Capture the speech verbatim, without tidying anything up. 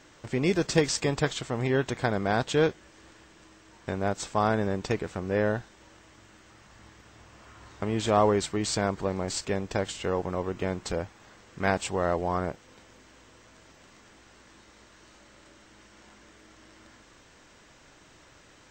If you need to take skin texture from here to kind of match it, then that's fine, and then take it from there. I'm usually always resampling my skin texture over and over again to match where I want it.